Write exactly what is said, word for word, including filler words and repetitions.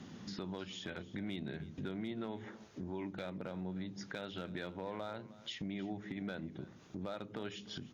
miejscowościach gminy Dominów, Wólka Abramowicka, Żabia Wola, Ćmiłów i Mentów. Wartość